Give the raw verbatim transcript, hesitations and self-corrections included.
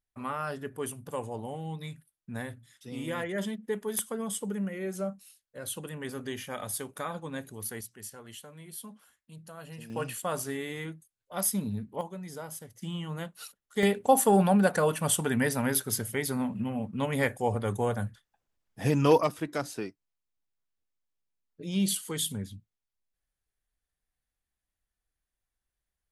mais, depois um provolone, né? E Sim. aí a gente depois escolhe uma sobremesa. É, a sobremesa deixa a seu cargo, né? Que você é especialista nisso. Então a gente pode Sim. fazer assim, organizar certinho, né? Porque, qual foi o nome daquela última sobremesa mesmo que você fez? Eu não, não, não me recordo agora. Renault Africassé. Isso, foi isso mesmo.